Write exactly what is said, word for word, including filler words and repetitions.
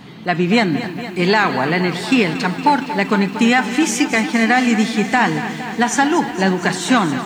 La vivienda, el agua, la energía, el transporte, la conectividad física en general y digital, la salud, la educación,